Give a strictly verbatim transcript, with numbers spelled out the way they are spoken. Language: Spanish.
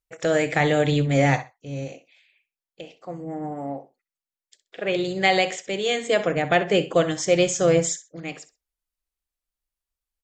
efecto de calor y humedad. Eh, es como re linda la experiencia, porque aparte de conocer eso es una experiencia